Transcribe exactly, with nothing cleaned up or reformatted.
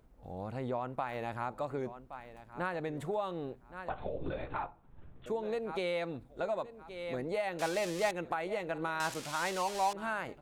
โอ้ถ้าย้อนไปนะครับก็คือน่าจะเป็นช่วงปฐมเลยครับช่วงเล่นเกมแล้วก็แบบเหมือนแย่งกันเล่นแย่งกันไปแย่งกันมาสุดท้ายน้องร้องไห้